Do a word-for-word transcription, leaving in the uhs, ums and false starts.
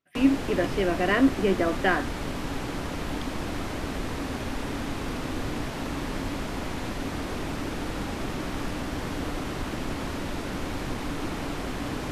fill i la seva gran lleialtat.